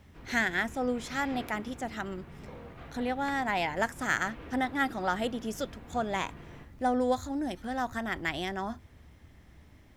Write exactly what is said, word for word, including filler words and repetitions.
หาโซลูชันในการที่จะทำเขาเรียกว่าอะไรอะรักษาพนักงานของเราให้ดีที่สุดทุกคนแหละเรารู้ว่าเขาเหนื่อยเพื่อเราขนาดไหนอะเนาะ